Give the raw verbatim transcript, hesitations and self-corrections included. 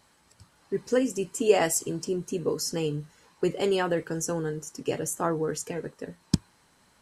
Replace the T S in Tim Tebow's name with any other consonant to get a Star Wars character.